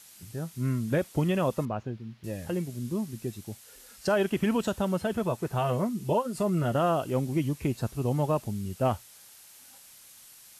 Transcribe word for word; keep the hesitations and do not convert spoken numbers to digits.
음, 랩 본연의 어떤 맛을 좀 예. 살린 부분도 느껴지고. 자, 이렇게 빌보드 차트 한번 살펴봤고요. 다음 먼 섬나라 영국의 유케이 차트로 넘어가 봅니다.